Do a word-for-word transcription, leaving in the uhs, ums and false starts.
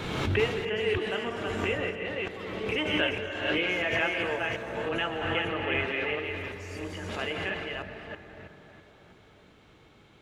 Ustedes están usando ustedes. ¿Qué están? ¿Es acaso una mujer no puede tener muchas parejas?